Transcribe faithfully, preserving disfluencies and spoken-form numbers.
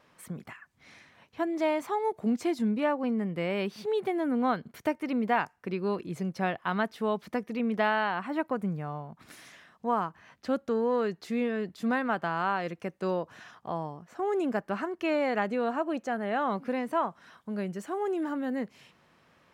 습니다. 현재 성우 공채 준비하고 있는데 힘이 되는 응원 부탁드립니다. 그리고 이승철 아마추어 부탁드립니다 하셨거든요. 와, 저 또 주, 주말마다 이렇게 또, 어, 성우님과 또 함께 라디오 하고 있잖아요. 그래서 뭔가 이제 성우님 하면은